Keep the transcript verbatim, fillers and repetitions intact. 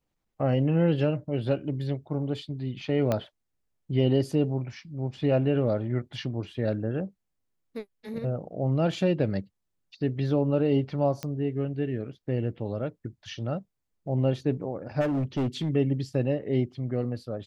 Aynen öyle canım. Özellikle bizim kurumda şimdi şey var. Y L S burs, bursiyerleri var. Yurt dışı bursiyerleri. Hı Ee, hı. onlar şey demek. İşte biz onları eğitim alsın diye gönderiyoruz devlet olarak yurt dışına. Onlar işte o- her ülke için belli bir sene eğitim görmesi var.